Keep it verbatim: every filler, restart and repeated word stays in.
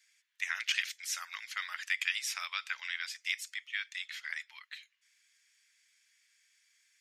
Die Handschriftensammlung vermachte Grieshaber der Universitätsbibliothek Freiburg.